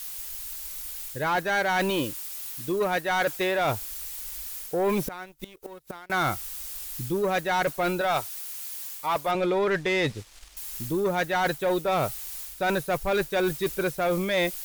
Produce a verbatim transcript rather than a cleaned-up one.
राजा रानी दो हज़ार तेरह, ओम शांति ओसाना दो हज़ार पंद्रह, आ बंगलोर डेज दो हज़ार चौदह सन सफल चलचित्र सब में